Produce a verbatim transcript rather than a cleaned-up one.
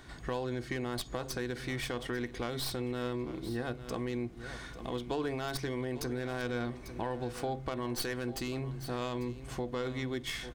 roll in a few nice putts, hit a few shots really close, and um, yeah, I mean, I was building nicely momentum. Then I had a horrible four putt on seventeen um, for bogey, which